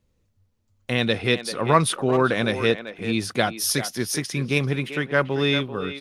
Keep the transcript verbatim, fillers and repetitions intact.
and a hit, and a, a run scored, run and a hit. And a hit. He's got, He's sixteen, got sixteen game hitting streak, I believe, or